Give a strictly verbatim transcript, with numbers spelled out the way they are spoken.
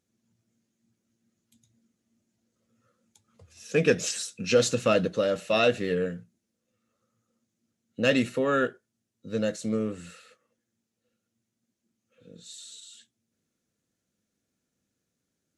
I think it's justified to play F five here. Knight E four, the next move is